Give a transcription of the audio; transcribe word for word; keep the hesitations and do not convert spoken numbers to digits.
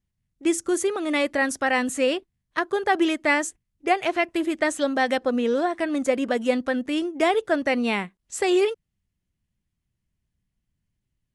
Diskusi mengenai transparansi, akuntabilitas, dan efektivitas lembaga pemilu akan menjadi bagian penting dari kontennya. Seiring